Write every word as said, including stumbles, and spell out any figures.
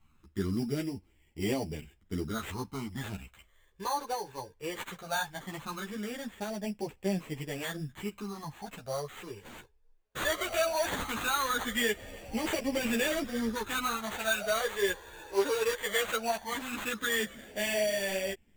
Pelo Lugano e Elber, pelo Grasshopper e Bizarek. Mauro Galvão, ex-titular na seleção brasileira, fala da importância de ganhar um título no futebol suíço. Sempre tem um gosto especial, acho que não só pro brasileiro, como qualquer nacionalidade, o jogador que vence alguma coisa, ele sempre é,